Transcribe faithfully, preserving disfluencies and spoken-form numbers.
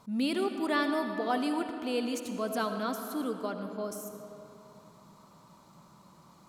मेरो पुरानो Bollywood playlist बजाउन सुरु गर्नुहोस्